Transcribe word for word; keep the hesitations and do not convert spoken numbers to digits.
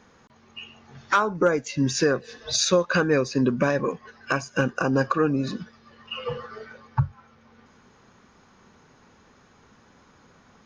Albright himself saw camels in the Bible as an anachronism.